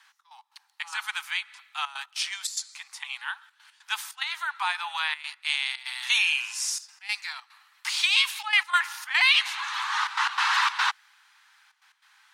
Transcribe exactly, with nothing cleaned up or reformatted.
Cool. Except for the vape uh, juice container. The flavor, by the way, is... Peas. Mango. Pea-flavored vape?